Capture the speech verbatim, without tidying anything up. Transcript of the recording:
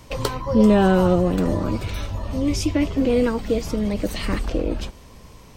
No, I don't want it. I want to see if I can get an L P S in like a package.